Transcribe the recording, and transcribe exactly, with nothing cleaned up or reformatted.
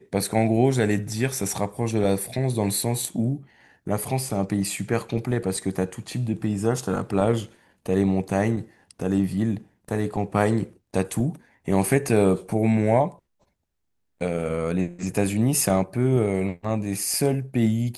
Parce qu'en gros, j'allais te dire, ça se rapproche de la France dans le sens où la France, c'est un pays super complet parce que t'as tout type de paysage, t'as la plage, t'as les montagnes, t'as les villes, t'as les campagnes, t'as tout. Et en fait, euh, pour moi, euh, les États-Unis, c'est un peu euh, l'un des seuls pays